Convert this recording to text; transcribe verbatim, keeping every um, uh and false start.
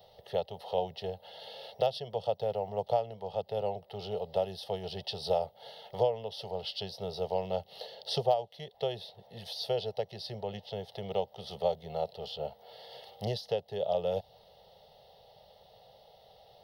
kwiatów w hołdzie naszym bohaterom, lokalnym bohaterom, którzy oddali swoje życie za wolną Suwalszczyznę, za wolne Suwałki. To jest w sferze takiej symbolicznej w tym roku z uwagi na to, że niestety, ale